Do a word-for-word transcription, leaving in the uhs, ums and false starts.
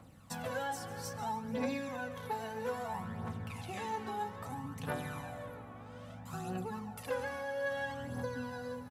Pasos a unir el reloj, queriendo encontrar algo entre